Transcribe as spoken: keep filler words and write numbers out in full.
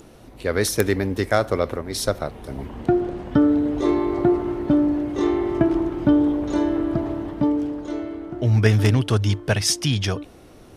che aveste dimenticato la promessa fattami. Un benvenuto di prestigio